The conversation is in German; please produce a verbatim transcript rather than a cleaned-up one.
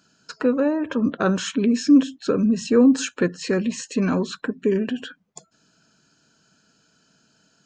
gewählt und anschließend zur Missionsspezialistin ausgebildet.